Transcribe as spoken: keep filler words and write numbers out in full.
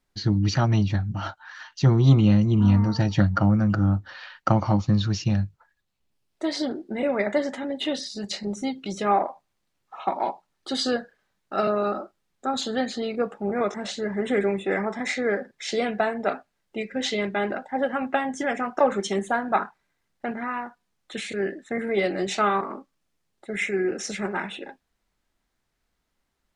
是无效内卷吧，就一年一年都在卷高那个高考分数线。但是没有呀，但是他们确实成绩比较好，就是呃，当时认识一个朋友，他是衡水中学，然后他是实验班的，理科实验班的，他是他们班基本上倒数前三吧，但他就是分数也能上，就是四川大学。